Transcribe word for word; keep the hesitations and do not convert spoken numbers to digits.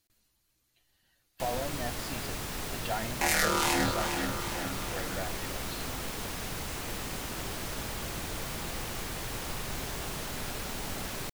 Following that season, the Giants traded Sargent for a draft choice.